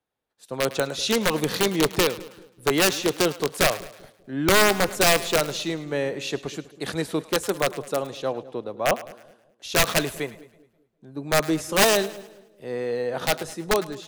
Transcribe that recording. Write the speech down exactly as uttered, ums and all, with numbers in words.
זאת אומרת שאנשים מרוויחים יותר ויש יותר תוצר. לא מצב שאנשים שפשוט הכניסו עוד כסף והתוצר נשאר אותו דבר. שער חליפין. לדוגמה בישראל, אחת הסיבות זה